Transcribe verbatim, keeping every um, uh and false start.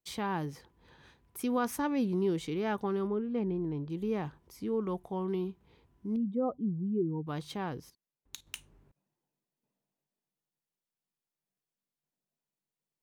Charles Tiwa Savage ni òṣèré akọrin ọmọ orílẹ̀-èdè Nàìjíríà tí ó lọ kọrin níjọ́ ìwúyè Ọba Charles.